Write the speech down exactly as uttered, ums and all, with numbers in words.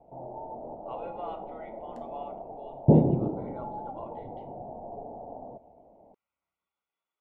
However, after he found about Cole's death, he was very upset about it.